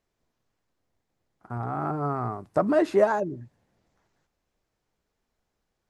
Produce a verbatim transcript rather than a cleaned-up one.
اه طب ماشي يعني.